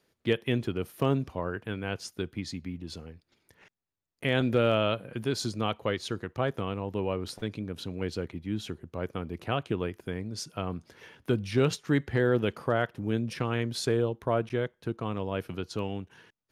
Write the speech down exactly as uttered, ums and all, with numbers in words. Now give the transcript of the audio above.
get into the fun part, and that's the P C B design. And uh, this is not quite CircuitPython, although I was thinking of some ways I could use CircuitPython to calculate things. Um, the Just Repair the Cracked Wind Chime Sale project took on a life of its own.